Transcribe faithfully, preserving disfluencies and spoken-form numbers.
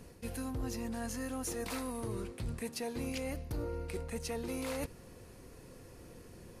तू मुझे नजरों से दूर किथे चलिए तू किथे चलिए।